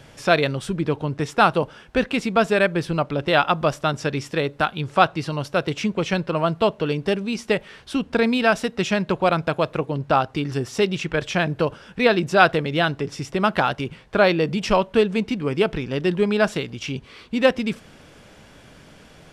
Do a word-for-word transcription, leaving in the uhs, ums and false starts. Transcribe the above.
Sari hanno subito contestato perché si baserebbe su una platea abbastanza ristretta. Infatti sono state cinquecentonovantotto le interviste su tremilasettecentoquarantaquattro contatti, il sedici per cento realizzate mediante il sistema Cati tra il diciotto e il ventidue di aprile del duemilasedici. I dati di